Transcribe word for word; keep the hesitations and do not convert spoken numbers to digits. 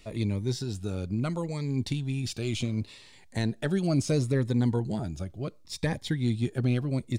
Uh, you know, this is the number one T V station, and everyone says they're the number ones. Like, what stats are you? I mean, everyone. It's